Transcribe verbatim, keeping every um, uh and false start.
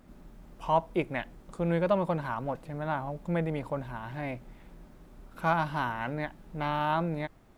พ็อปอีกเนี่ยคุณนุ้ยก็ต้องเป็นคนหาหมดใช่ไหมล่ะเพราะก็ไม่ได้มีคนหาให้ค่าอาหารเนี่ยน้ำเนี่ย